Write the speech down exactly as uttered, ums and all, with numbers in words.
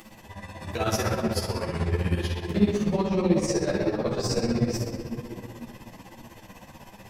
Gaziantep Spor'a gönderebilir. Bir futbolcu istemez. Hocası